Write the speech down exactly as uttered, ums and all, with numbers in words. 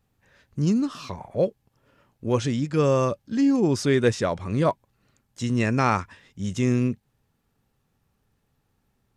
您好，我是一个六岁的小朋友，今年呐已经